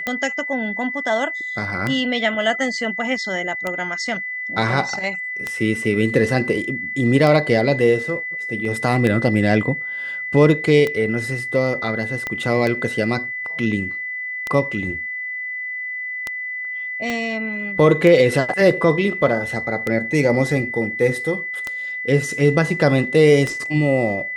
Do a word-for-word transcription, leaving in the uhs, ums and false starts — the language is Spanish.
contacto con un computador Ajá. y me llamó la atención pues eso de la programación. Ajá, Entonces, sí, sí, bien interesante. Y, y mira, ahora que hablas de eso, este, yo estaba mirando también algo, porque eh, no sé si tú habrás escuchado algo que se llama Kotlin. Kotlin. em, Porque esa de Kotlin, para, o sea, para ponerte, digamos, en contexto, es, es básicamente es como